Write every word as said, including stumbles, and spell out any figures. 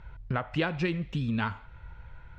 La Piagentina.